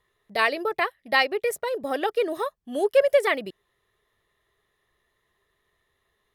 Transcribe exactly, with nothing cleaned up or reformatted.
ଡାଳିମ୍ବଟା diabetes ପାଇଁ ଭଲ କି ନୁହଁ ମୁଁ କେମିତି ଜାଣିବି?